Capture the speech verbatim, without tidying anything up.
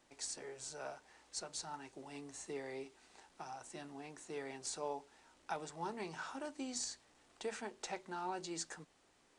There's uh, subsonic wing theory, uh, thin wing theory, and so I was wondering, how do these different technologies compare?